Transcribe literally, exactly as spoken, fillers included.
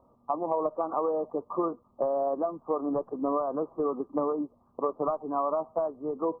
هەموو هەوڵەکان ئەوەیە کە کورد لەم فۆرمیلە کردنەوە لەو شێوە گرتنەوەی ڕۆژهەڵاتی ناوەڕاستە جێگە